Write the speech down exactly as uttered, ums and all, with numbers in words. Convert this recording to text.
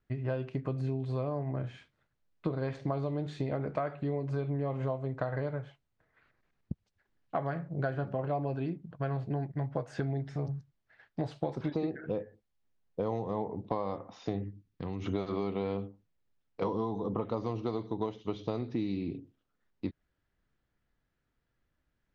e a equipa de desilusão, mas do resto, mais ou menos sim. Olha, está aqui um a dizer melhor jovem Carreras. Ah, bem, um gajo vai para o Real Madrid, também não, não, não pode ser muito, não se pode Sim, criticar. é, é um, é um, pá, sim, é um jogador. eh, Eu, eu, por acaso é um jogador que eu gosto bastante e,